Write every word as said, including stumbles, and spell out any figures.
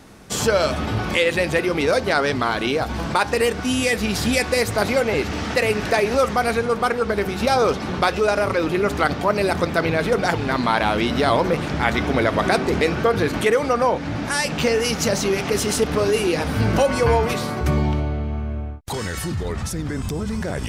¿Es en serio mi doña? Ave María. Va a tener diecisiete estaciones, treinta y dos van a ser los barrios beneficiados. Va a ayudar a reducir los trancones, la contaminación. Ah, una maravilla, hombre, así como el aguacate. Entonces, ¿quiere uno o no? Ay, qué dicha, si ve que sí se podía. Obvio, Bobis. Con el fútbol se inventó el engaño.